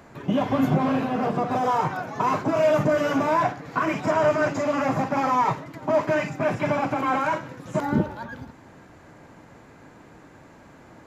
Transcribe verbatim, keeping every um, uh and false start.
एकोणीस प्रमाणे दोन हजार सतराला अकोलेला पहिल्यांदा आणि चार मार्च दोन हजार सतराला कोकण एक्सप्रेस केला मारा